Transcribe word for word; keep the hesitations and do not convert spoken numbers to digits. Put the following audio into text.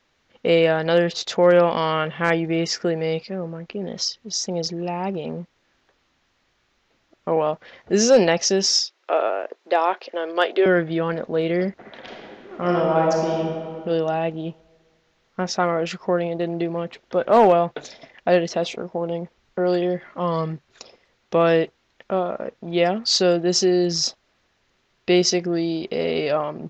a uh, another tutorial on how you basically make. Oh my goodness, this thing is lagging. Oh well, this is a Nexus uh, dock, and I might do a review on it later. I don't know why it's being really laggy. Last time I was recording, it didn't do much, but oh well. I did a test recording earlier. Um, but uh, yeah. So this is basically a um,